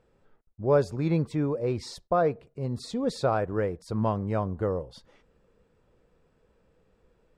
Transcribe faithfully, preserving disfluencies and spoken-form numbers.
was leading to a spike in suicide rates among young girls.